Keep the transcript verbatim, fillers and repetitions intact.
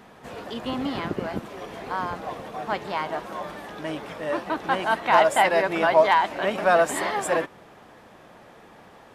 Idén milyen volt a hadjárat? Melyik, melyik választ szeretné? Melyik választ szeretné?